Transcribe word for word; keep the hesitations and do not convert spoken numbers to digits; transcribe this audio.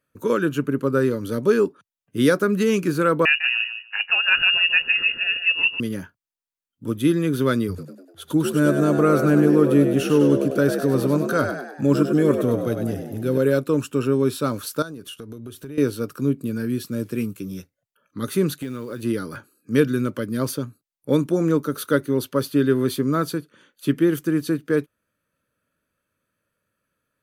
В колледже преподаем, забыл? И я там деньги зарабатываю. Меня. Будильник звонил. Скучная однообразная мелодия дешевого китайского звонка может мертвого поднять, не говоря о том, что живой сам встанет, чтобы быстрее заткнуть ненавистное треньканье. Максим скинул одеяло, медленно поднялся. Он помнил, как скакивал с постели в восемнадцать, теперь в тридцать пять.